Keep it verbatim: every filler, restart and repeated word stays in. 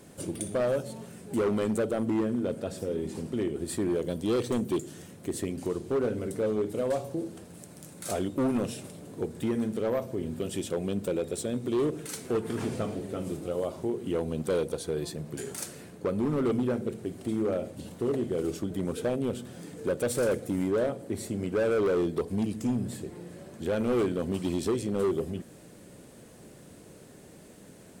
ocupadas y aumenta también la tasa de desempleo, es decir, la cantidad de gente que se incorpora al mercado de trabajo, algunos obtienen trabajo y entonces aumenta la tasa de empleo, otros están buscando trabajo y aumenta la tasa de desempleo. Cuando uno lo mira en perspectiva histórica de los últimos años, la tasa de actividad es similar a la del dos mil quince, ya no del dos mil dieciséis, sino del dos mil quince.